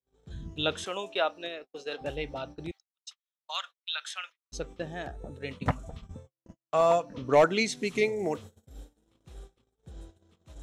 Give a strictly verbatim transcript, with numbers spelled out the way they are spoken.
लक्षणों की आपने कुछ देर पहले ही बात करी, और लक्षण हो सकते हैं ब्रेन ट्यूमर? Broadly speaking